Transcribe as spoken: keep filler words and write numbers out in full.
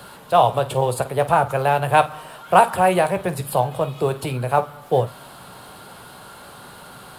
จะออกมาโชว์ศักยภาพกันแล้วนะครับรักใครอยากให้เป็นสิบสองคนตัวจริงนะครับโปรด